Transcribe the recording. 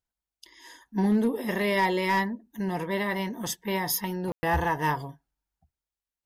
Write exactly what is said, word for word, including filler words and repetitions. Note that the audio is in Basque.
Mundu errealean norberaren ospea zaindu beharra dago.